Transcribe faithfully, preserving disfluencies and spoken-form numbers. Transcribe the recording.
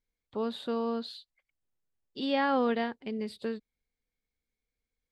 pozos y ahora en estos